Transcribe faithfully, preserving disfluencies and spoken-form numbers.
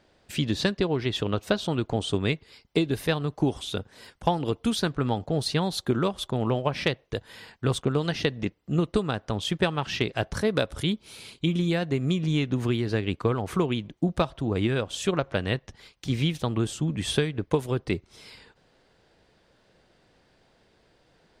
Il suffit de s'interroger sur notre façon de consommer et de faire nos courses. Prendre tout simplement conscience que lorsqu'on l'on rachète, lorsque l'on achète des, nos tomates en supermarché à très bas prix, il y a des milliers d'ouvriers agricoles en Floride ou partout ailleurs sur la planète qui vivent en dessous du seuil de pauvreté.